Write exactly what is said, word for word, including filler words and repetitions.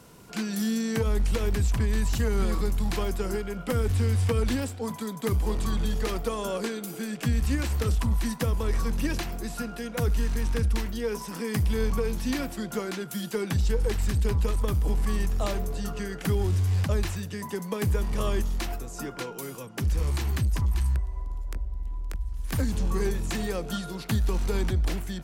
Hier ein kleines Späßchen, während du weiterhin in Battles verlierst und in der Broti-Liga dahin vegetierst, dass du wieder mal krepierst, ist in den A G Bs des Turniers reglementiert. Für deine widerliche Existenz hat man Prophet Anti geklont. Einzige Gemeinsamkeit, dass ihr bei eurer Mutter wohnt. Ey du Hellseher, wieso steht auf deinem Profi